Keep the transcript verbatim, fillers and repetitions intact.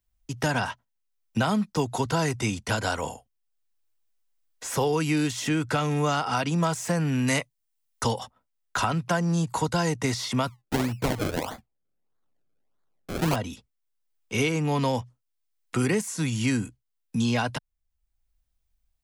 いたら何と答えていただろう。そういう習慣はありませんね、と簡単に答えてしまっていただろう。つまり、英語のブレスユーにあた